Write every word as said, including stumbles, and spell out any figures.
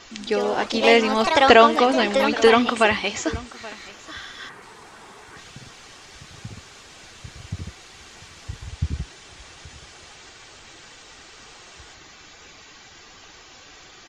Yo aquí le decimos tronco, soy muy tronco para eso.